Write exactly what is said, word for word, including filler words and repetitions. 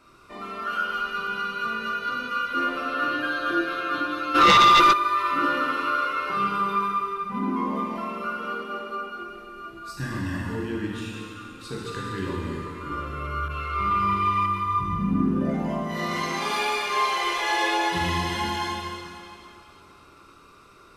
Stefan Jankowicz, Srpska trilogija.